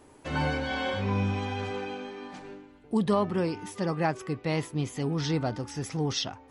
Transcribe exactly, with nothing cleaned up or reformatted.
U dobroj starogradskoj pesmi se uživa dok se sluša.